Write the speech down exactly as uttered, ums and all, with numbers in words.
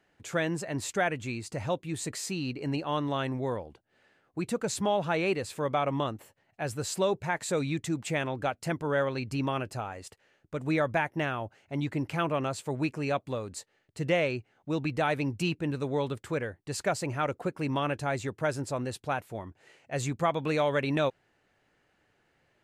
trends and strategies to help you succeed in the online world. We took a small hiatus for about a month as the Slow Paxo YouTube channel got temporarily demonetized, but we are back now and you can count on us for weekly uploads. Today, we'll be diving deep into the world of Twitter, discussing how to quickly monetize your presence on this platform. As you probably already know,